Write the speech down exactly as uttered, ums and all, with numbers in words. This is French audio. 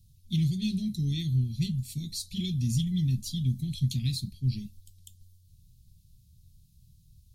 Il revient donc au héros Reed Fox, pilote des Illuminati, de contrecarrer ce projet.